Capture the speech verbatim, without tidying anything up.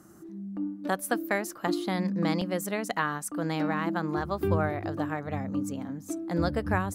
That's the first question many visitors ask when they arrive on level four of the Harvard Art Museums and look across